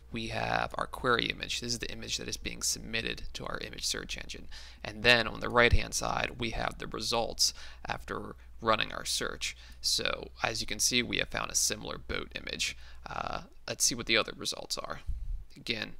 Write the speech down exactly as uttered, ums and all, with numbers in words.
we have our query image. This is the image that is being submitted to our image search engine. And then on the right hand side we have the results after running our search. So as you can see, we have found a similar boat image. Uh, let's see what the other results are. Again,